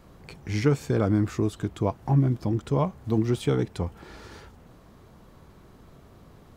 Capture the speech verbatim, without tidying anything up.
Je fais la même chose que toi en même temps que toi, donc je suis avec toi.